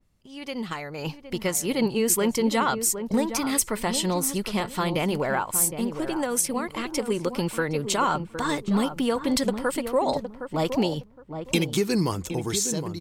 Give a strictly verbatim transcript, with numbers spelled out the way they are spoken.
You didn't hire me didn't because hire you didn't use LinkedIn Jobs. LinkedIn, LinkedIn jobs. has professionals LinkedIn has you can't find anywhere else, find anywhere including else. those who aren't actively looking for a new job, but might be open to the perfect role, like me. In a given month, over seventy